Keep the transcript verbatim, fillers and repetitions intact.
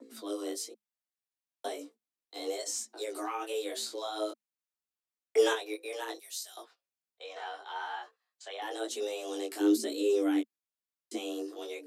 fluids, like, and it's, you're groggy, you're slow, you're not, you're, you're not yourself, you know, uh, so yeah, I know what you mean when it comes to eating right, when you're